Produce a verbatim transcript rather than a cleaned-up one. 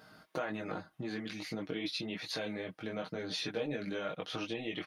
Танина незамедлительно провести неофициальное пленарное заседание для обсуждения реформы.